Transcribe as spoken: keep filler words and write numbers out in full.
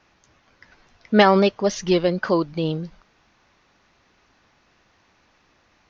Melnick was given code name.